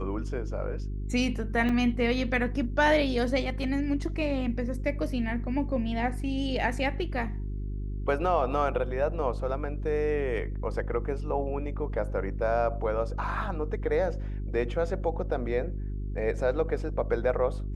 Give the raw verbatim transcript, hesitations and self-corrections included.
dulce, ¿sabes? Sí, totalmente. Oye, pero qué padre. Y, o sea, ya tienes mucho que empezaste a cocinar como comida así asiática. Pues no, no, en realidad no, solamente, o sea, creo que es lo único que hasta ahorita puedo hacer. Ah, no te creas. De hecho, hace poco también, eh, ¿sabes lo que es el papel de arroz?